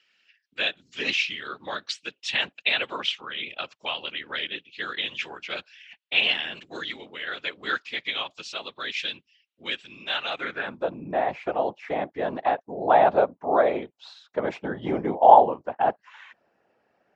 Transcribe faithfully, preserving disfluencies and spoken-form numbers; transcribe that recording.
that this year marks the tenth anniversary of Quality Rated here in Georgia. And were you aware that we're kicking off the celebration with none other than the national champion Atlanta Braves? Commissioner, you knew all of that.